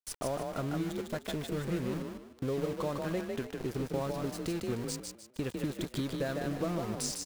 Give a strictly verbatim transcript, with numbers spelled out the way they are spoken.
or amused actions for him, Lowell contradicted his impossible statements. He refused to keep them in bounds.